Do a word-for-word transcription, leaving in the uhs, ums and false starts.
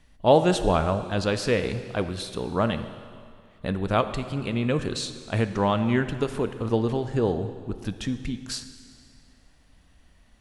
All this while, as I say, I was still running, and without taking any notice, I had drawn near to the foot of the little hill with the two peaks.